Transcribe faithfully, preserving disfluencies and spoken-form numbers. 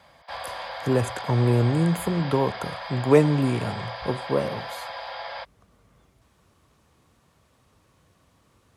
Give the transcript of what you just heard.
He left only an infant daughter, Gwenllian of Wales.